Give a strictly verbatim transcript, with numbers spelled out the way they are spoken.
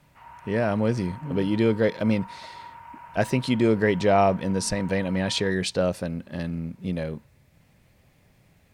Yeah, I'm with you. But you do a great, I mean, I think you do a great job in the same vein. I mean, I share your stuff and, and, you know,